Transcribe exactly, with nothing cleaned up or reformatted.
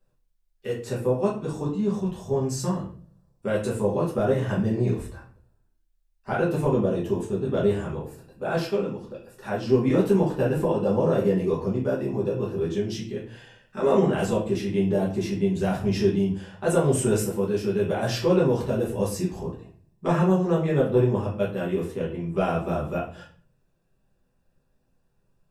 اتفاقات به خودی خود خنثان و اتفاقات برای همه میافتند. هر اتفاقی برای تو افتاده برای همه افتاده به اشکال مختلف. تجربیات مختلف آدما رو اگه نگاه کنی بعد این مدت متوجه میشی که هممون عذاب کشیدیم، درد کشیدیم، زخمی شدیم، ازمون سوء استفاده شده، به اشکال مختلف آسیب خوردیم و هممون هم یه مقداری محبت دریافت کردیم و و و